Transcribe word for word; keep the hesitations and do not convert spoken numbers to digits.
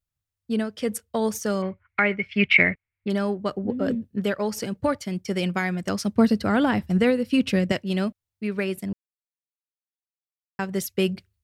You know, kids also are the future. You know, what mm. they're also important to the environment. They're also important to our life, and they're the future that, you know, we raise and have this big